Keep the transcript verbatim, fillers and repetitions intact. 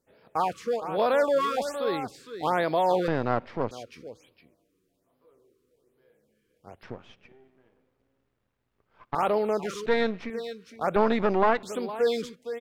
I trust, whatever I see, I am all in. I trust you. I trust you. I don't understand you. I don't even like some things,